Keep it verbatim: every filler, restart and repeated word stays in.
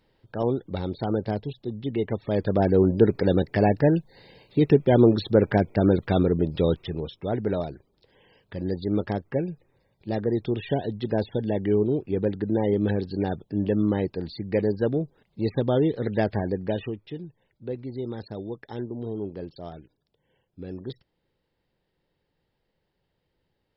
ታውን በ50 ዓመታት ውስጥ እጅግ የከፋ የተባለውን ድርቅ ለመከላከል የኢትዮጵያ መንግስት በርካታ መልካም እርምጃዎችን ወስዷል ብለዋል። ከነዚህ መካከል ለአገሪቱ እርሻ እጅግ አስፈላጊ የሆኑ የበልግና የመኸር ዝናብ እንደማይጥል ሲገነዘቡ የሰብአዊ እርዳታ ለጋሾችን በጊዜ ማሳወቅ አንዱ መሆኑን ገልጸዋል። መንግስት